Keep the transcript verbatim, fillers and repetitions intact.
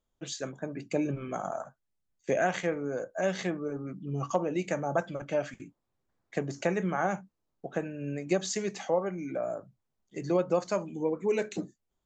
لما كان بيتكلم مع في اخر اخر مقابله ليه كان مع بات مكافي، كان بيتكلم معاه وكان جاب سيره حوار اللي هو الدرافتر، وبيقول لك